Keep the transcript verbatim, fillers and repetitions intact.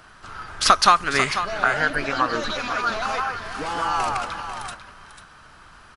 Stop talking to me. I heard me get my loot.